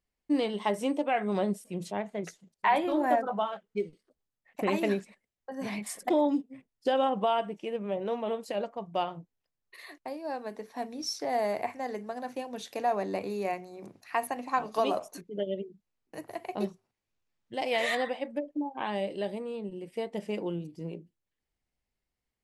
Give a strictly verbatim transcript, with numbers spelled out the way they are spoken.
الحزين تبع الرومانسي، مش عارفة ليش بحسهم ايوه، شبه بعض كده. ايوه. يعني بحسهم شبه بعض كده بما انهم مالهمش علاقة ببعض. ايوه، ما تفهميش، آه، احنا اللي دماغنا فيها مشكله ولا ايه؟ يعني حاسه ان في حاجه ميكس غلط. كده غريب. اه. لا يعني انا بحب اسمع الاغاني اللي فيها تفاؤل دي.